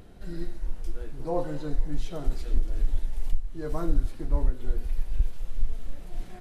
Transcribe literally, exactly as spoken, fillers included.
i događaj hrišćanski i evanđelski događaj.